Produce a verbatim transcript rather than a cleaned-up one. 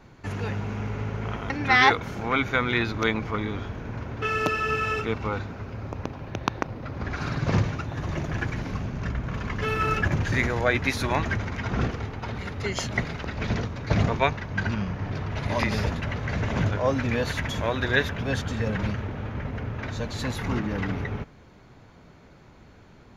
It's good. And math. The whole family is going for your paper. It is Subham. It is. Papa? Mm. All, the best. All the best. All the best. Best journey. Successful journey.